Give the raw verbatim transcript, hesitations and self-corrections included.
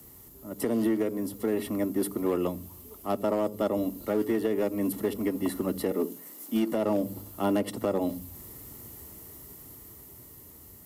చిరంజీవి గారిని ఇన్స్పిరేషన్ కింద తీసుకునే వాళ్ళం. ఆ తర్వాత తరం రవితేజ గారిని ఇన్స్పిరేషన్ కింద తీసుకుని వచ్చారు. ఈ తరం, ఆ నెక్స్ట్ తరం